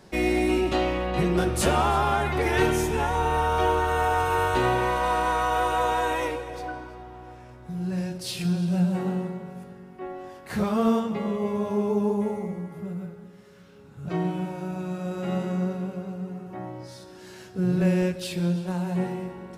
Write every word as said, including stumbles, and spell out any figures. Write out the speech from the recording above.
In the darkest night, let your love come over us. Let your light